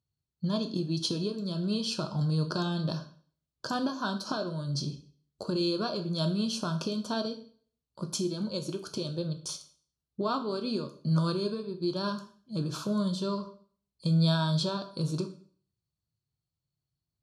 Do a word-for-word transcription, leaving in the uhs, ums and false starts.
nari ibikiro ry'ebinyamaishwa omu Uganda kandi ahantu harungi kureeba ebinyamaishwa nk'entare otiremu eziri kutemba emiti. Waba oriyo noreeba ebibira, ebifunjo, enyanja eziri